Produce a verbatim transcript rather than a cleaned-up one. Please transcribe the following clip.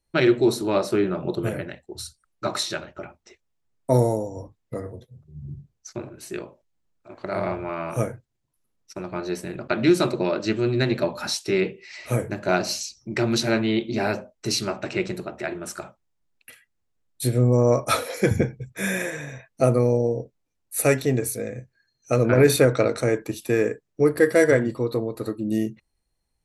まあ、L コースはそういうのは求められないコース。学士じゃないからっていう。ああ、なるほど。そうなんですよ。だからまあ、はい、そんな感じですね。なんか、リュウさんとかは自分に何かを貸して、はい、なんか、がむしゃらにやってしまった経験とかってありますか？自分はあの、最近ですね、あの、マレーシアから帰ってきて、もう一回海外に行こうと思った時に、